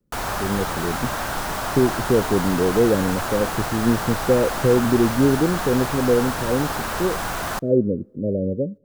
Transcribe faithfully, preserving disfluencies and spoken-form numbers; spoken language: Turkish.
Bunu yapıyordum. Şu şey yapıyordum böyle, yani mesela sekizinci sınıfta teori bire girdim, sonrasında babamın tayini çıktı, kaymadım alamadan.